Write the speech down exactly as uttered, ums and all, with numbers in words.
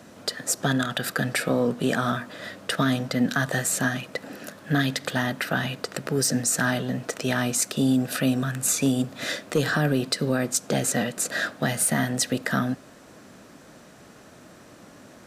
spun out of control, we are twined in other sight. Night-clad right, the bosom silent, the eyes keen, frame unseen, they hurry towards deserts where sands recount